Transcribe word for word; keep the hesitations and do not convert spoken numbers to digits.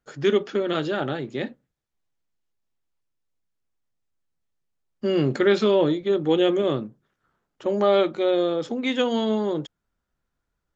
그대로 표현하지 않아, 이게? 음, 그래서 이게 뭐냐면, 정말 그 송기정은